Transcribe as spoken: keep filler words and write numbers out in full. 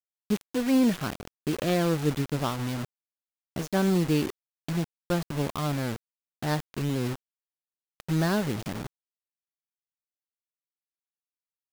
His serene highness, the heir of the Duke of Omnium, has done me the inexpressible honor of asking you to marry him.